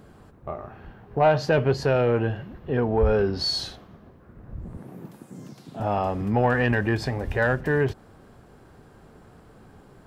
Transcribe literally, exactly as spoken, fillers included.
Uh, last episode, it was um, more introducing the characters.